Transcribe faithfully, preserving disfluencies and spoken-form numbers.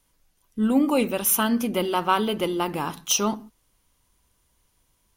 Lungo i versanti della valle del Lagaccio